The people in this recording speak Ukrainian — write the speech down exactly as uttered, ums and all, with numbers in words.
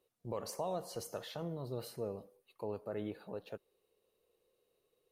Борислава це страшенно звеселило, й коли переїхали через